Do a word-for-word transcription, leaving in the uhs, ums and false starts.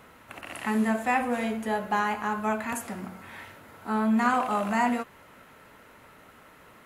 and favored by our customer. Uh, now a value